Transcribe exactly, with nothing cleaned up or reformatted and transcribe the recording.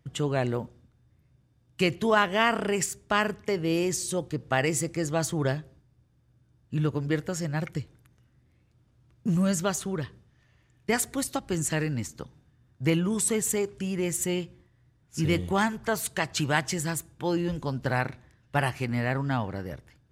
mucho, Galo, que tú agarres parte de eso que parece que es basura y lo conviertas en arte. No es basura. ¿Te has puesto a pensar en esto? De lúcese, tírese, sí. Y de cuántos cachivaches has podido encontrar para generar una obra de arte.